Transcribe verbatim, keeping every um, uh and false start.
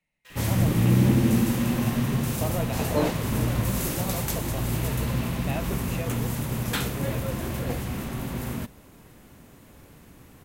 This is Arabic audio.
اتفرج على كلها اصلا صح. تعال